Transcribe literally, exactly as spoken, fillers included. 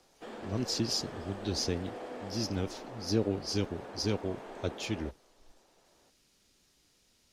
vingt-six route de Seigne, dix-neuf, zéro zéro zéro à Tulle